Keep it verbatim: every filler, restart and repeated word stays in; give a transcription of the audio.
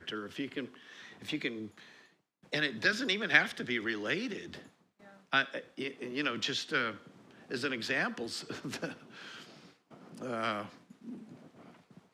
If you can, if you can, and it doesn't even have to be related. Yeah. I, you know, just uh, as an example, the, uh,